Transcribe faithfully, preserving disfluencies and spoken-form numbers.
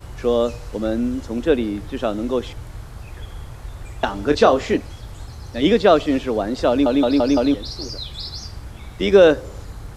说我们从这里至少能够学两个教训。那一个教训是玩笑，另外另外另外另外另外严肃的。第一个